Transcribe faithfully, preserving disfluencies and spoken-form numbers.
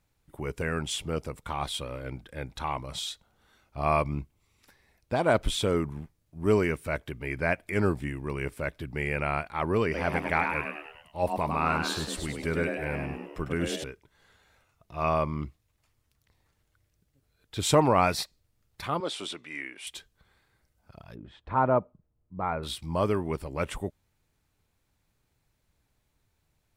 with Aaron Smith of Casa and, and Thomas. Um, that episode really affected me. That interview really affected me, and I, I really haven't gotten it off my mind since we did it and produced it. Um, to summarize, Thomas was abused. Uh, he was tied up by his mother with electrical